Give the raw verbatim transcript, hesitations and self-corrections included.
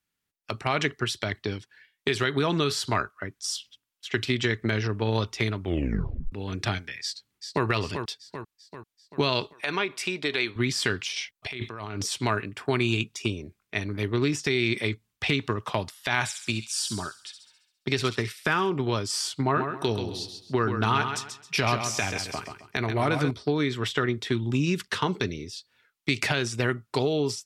a project perspective is, right, we all know SMART, right? S- strategic, measurable, attainable, and time-based, or relevant. Or, or, or, well, M I T did a research paper on SMART in twenty eighteen, and they released a, a paper called Fast Beat SMART. Because what they found was SMART, SMART goals were, were not, not job, job satisfying. satisfying. And a and lot, lot of employees were starting to leave companies because their goals